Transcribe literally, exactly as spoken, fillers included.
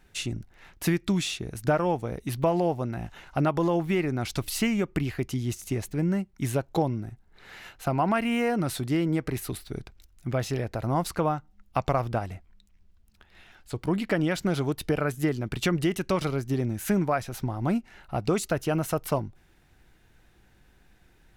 мужчин. Цветущая, здоровая, избалованная, она была уверена, что все ее прихоти естественны и законны. Сама Мария на суде не присутствует. Василия Тарновского оправдали. Супруги, конечно, живут теперь раздельно, причем дети тоже разделены. Сын Вася с мамой, а дочь Татьяна с отцом.